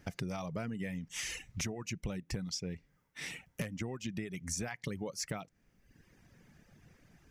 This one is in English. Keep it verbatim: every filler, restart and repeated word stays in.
after the Alabama game, Georgia played Tennessee. And Georgia did exactly what Scott